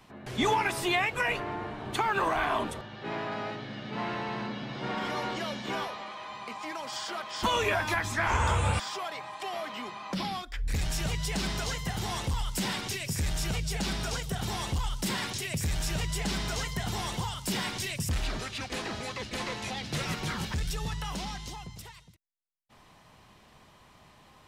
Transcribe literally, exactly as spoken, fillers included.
You want to see angry? Turn around! Yo, yo, yo! If you don't shut your mouth, I'ma shut it for you, punk! Hit ya with the punk tactics! Hit ya with the punk tactics! Hit ya with the punk tactics! Hit ya with the punk tactics! Hit ya with the hard punk tactics!